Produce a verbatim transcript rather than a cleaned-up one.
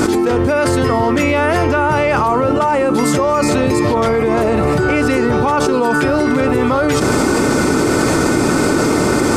Third person or me and I are reliable sources quoted. Is it impartial or filled with emotion?